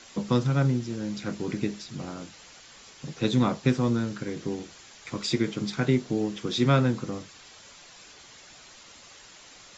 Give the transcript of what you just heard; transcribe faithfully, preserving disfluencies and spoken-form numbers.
어떤 사람인지는 잘 모르겠지만 대중 앞에서는 그래도 격식을 좀 차리고 조심하는 그런